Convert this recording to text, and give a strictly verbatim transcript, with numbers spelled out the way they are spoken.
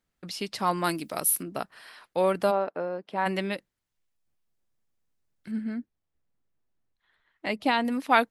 Bir şey çalman gibi aslında. Orada e, kendimi Hı hı. E, kendimi farklı